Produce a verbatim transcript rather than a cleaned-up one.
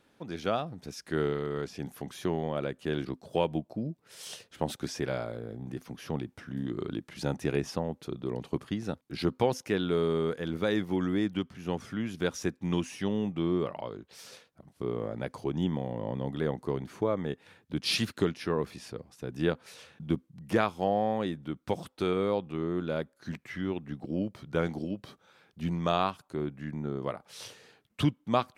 Déjà, parce que c'est une fonction à laquelle je crois beaucoup. Je pense que c'est la, une des fonctions les plus, euh, les plus intéressantes de l'entreprise. Je pense qu'elle euh, elle va évoluer de plus en plus vers cette notion de, alors, un peu un acronyme en, en anglais encore une fois, mais de Chief Culture Officer, c'est-à-dire de garant et de porteur de la culture du groupe, d'un groupe, d'une marque, d'une... Voilà. Toute marque,